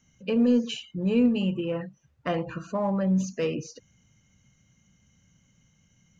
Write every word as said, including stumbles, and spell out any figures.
image, new media, and performance-based